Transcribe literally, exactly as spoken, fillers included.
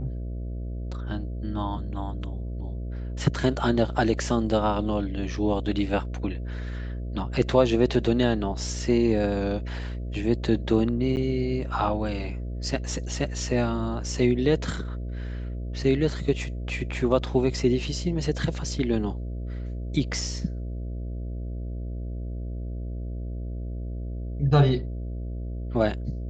Trent, non, non, non, non. C'est Trent Alexander-Arnold, le joueur de Liverpool. Non. Et toi, je vais te donner un nom. C'est, euh, je vais te donner. Ah ouais. C'est, c'est, c'est, c'est un, c'est une lettre. C'est une lettre que tu, tu, tu vas trouver que c'est difficile, mais c'est très facile le nom. X. Xavier. Ouais.